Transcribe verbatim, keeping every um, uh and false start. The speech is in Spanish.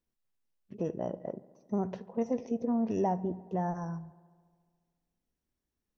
la- la- no recuerdo el título, la, vi- la,